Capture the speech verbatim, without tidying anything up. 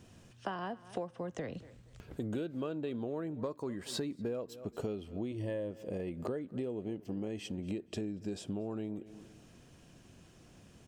five four four three. Good Monday morning. Buckle your seatbelts because we have a great deal of information to get to this morning.